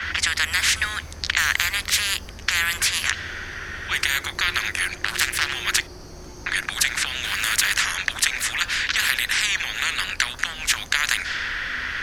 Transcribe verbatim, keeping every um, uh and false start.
叫做 National Energy Guarantee 啊，為嘅國家能源保證方案或者能源保證方案啦，就係擔保政府咧一系列希望咧能夠幫助家庭。